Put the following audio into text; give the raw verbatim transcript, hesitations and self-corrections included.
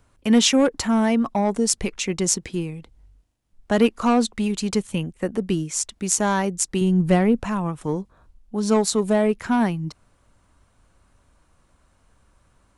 In a short time all this picture disappeared, but it caused Beauty to think that the beast, besides being very powerful, was also very kind.